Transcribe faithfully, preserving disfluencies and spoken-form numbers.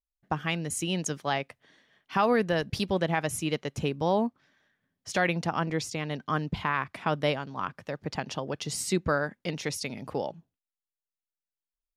behind the scenes of like, how are the people that have a seat at the table starting to understand and unpack how they unlock their potential, which is super interesting and cool.